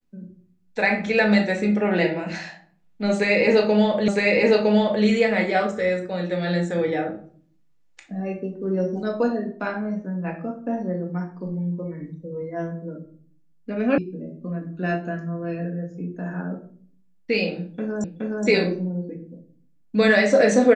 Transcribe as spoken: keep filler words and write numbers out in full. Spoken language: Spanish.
Tranquilamente, sin problema. No sé, eso cómo, no sé, eso cómo lidian allá ustedes con el tema del encebollado. Ay, qué curioso. No, pues el pan eso en la costa es de lo más común con el encebollado, es lo, lo mejor simple, con el plátano verde así tajado. Sí, Eso, eso me sí. parece muy rico. Bueno, eso, eso es